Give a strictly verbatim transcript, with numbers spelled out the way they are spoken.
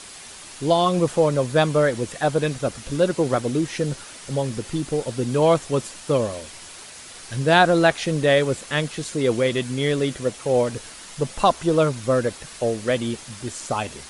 Long before November, it was evident that the political revolution among the people of the North was thorough, and that election day was anxiously awaited merely to record the popular verdict already decided.